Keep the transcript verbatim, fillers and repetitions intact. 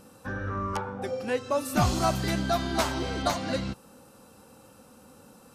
Từng ngày bao gió ra biển đông nắng đỏ lịch